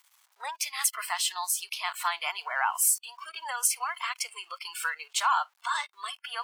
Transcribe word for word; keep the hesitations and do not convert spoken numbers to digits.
LinkedIn has professionals you can't find anywhere else, including those who aren't actively looking for a new job, but might be